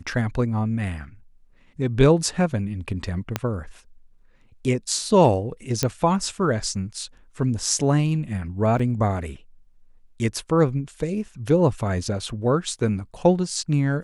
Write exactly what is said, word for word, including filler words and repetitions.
trampling on man. It builds heaven in contempt of earth. Its soul is a phosphorescence from the slain and rotting body. Its fervent faith vilifies us worse than the coldest sneer